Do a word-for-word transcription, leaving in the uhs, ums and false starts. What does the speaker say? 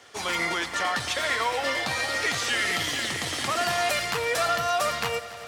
With Takeo Ishii.